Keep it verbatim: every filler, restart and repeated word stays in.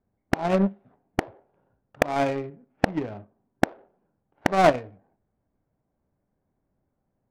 eins, zwei, vier, zwei.